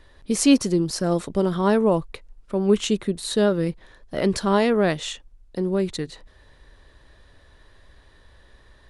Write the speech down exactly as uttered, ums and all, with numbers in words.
He seated himself upon a high rock, from which he could survey the entire Resh, and waited.